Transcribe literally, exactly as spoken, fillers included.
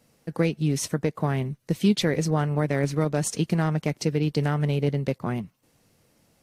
A great use for Bitcoin. The future is one where there is robust economic activity denominated in Bitcoin.